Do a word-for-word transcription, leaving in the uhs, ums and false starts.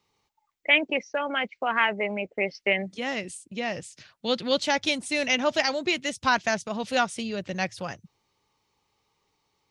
Thank you so much for having me, Kristen. Yes, yes. We'll we'll check in soon, and hopefully I won't be at this PodFest, but hopefully I'll see you at the next one.